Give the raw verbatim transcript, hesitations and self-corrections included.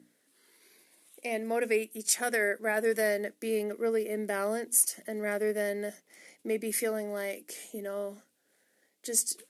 and motivate each other rather than being really imbalanced, and rather than maybe feeling like, you know, just